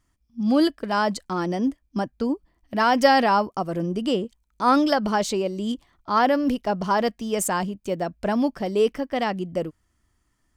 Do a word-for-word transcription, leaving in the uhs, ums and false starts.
Milk Raj Anand ಮತ್ತು ರಾಜಾ ರಾವ್ ಅವರೊಂದಿಗೆ ಆಂಗ್ಲ ಭಾಷೆಯಲ್ಲಿ ಆರಂಭಿಕ ಭಾರತೀಯ ಸಾಹಿತ್ಯದ ಪ್ರಮುಖ ಲೇಖಕರಾಗಿದ್ದರು.